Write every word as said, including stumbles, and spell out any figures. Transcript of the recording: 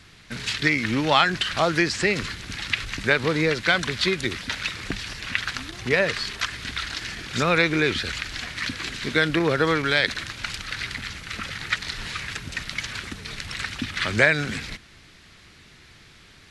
See, you want all these things. Therefore he has come to cheat you. Yes. No regulation. You can do whatever you like. And then